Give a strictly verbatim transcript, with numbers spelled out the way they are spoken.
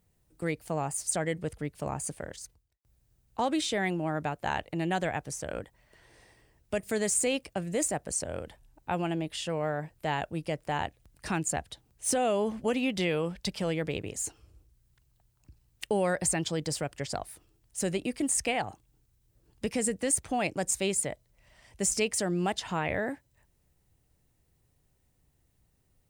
Greek philosoph- started with Greek philosophers. I'll be sharing more about that in another episode. But for the sake of this episode, I want to make sure that we get that concept. So, what do you do to kill your babies? Or essentially disrupt yourself so that you can scale? Because at this point, let's face it, the stakes are much higher